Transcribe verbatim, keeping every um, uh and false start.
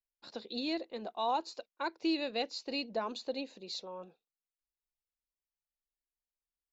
tachtig jier en de âldste aktive wedstriiddamster yn Fryslân.